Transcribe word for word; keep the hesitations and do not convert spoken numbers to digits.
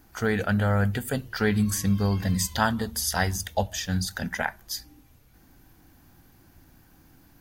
trade under a different trading symbol than standard-sized options contracts.